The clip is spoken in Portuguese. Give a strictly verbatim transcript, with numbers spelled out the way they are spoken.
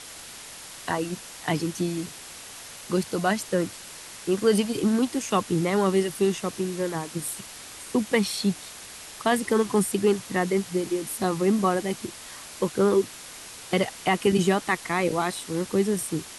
Aí a gente gostou bastante. Inclusive, muitos shoppings, né? Uma vez eu fui no shopping Enganados, super chique. Quase que eu não consigo entrar dentro dele. Eu disse, ah, vou embora daqui. Porque eu, era, é aquele J K, eu acho, uma coisa assim.